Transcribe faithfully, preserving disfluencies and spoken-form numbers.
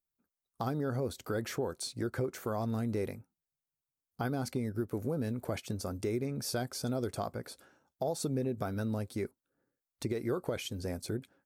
I'm your host, Greg Schwartz, your coach for online dating. I'm asking a group of women questions on dating, sex, and other topics, all submitted by men like you. To get your questions answered,